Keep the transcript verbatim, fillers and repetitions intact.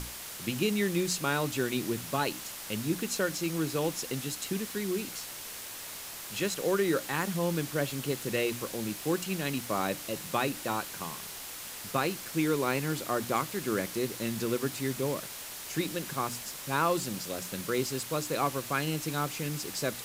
Begin your new smile journey with Byte, and you could start seeing results in just two to three weeks. Just order your at-home impression kit today for only fourteen ninety-five at byte dot com. Byte clear aligners are doctor-directed and delivered to your door. Treatment costs thousands less than braces, plus they offer financing options, accept